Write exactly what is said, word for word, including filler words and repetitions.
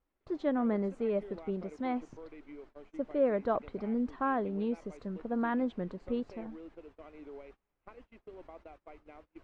After General Menezes had been dismissed, Sophia adopted an entirely new system for the management of Peter. How did you feel about that fight now that you've